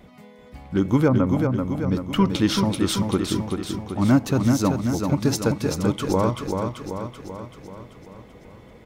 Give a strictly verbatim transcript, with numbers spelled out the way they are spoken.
Le gouvernement, le gouvernement met toutes les chances de son côté, en interdisant aux contestataires notoires